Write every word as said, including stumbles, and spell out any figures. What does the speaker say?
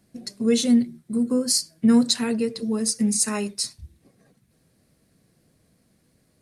Night vision goggles, no target was in sight.